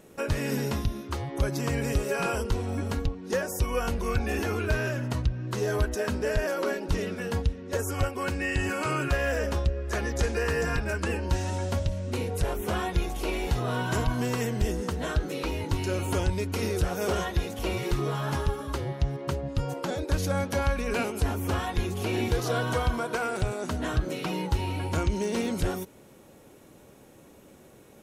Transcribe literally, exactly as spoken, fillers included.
Kwa ajili yangu, Yesu wangu ni yule ndiye watendea wengine. Yesu wangu ni yule tanitendea na mimi nitafanikiwa. Na mimi na mimi nitafanikiwa. Endesha gari langu nitafanikiwa. Endesha kwa madaha na mimi na mimi